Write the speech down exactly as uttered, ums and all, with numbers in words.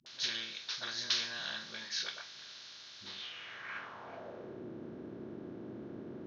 Chile, Argentina, and Venezuela.